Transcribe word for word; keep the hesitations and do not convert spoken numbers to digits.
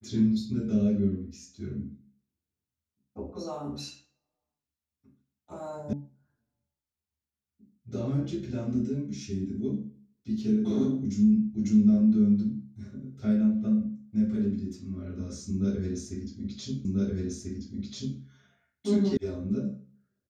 Trenin üstünde dağ görmek istiyorum. Çok güzelmiş. Eee Daha önce planladığım bir şeydi bu. Bir kere de Hımm. ucun ucundan döndüm. Tayland'dan Nepal'e biletim vardı aslında Everest'e gitmek için. Everest'e gitmek için. Hı hı. Türkiye bir anda.